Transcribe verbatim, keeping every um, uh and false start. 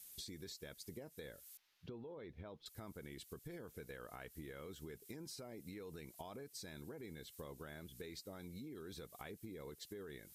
See the steps to get there. Deloitte helps companies prepare for their I P Os with insight-yielding audits and readiness programs based on years of I P O experience.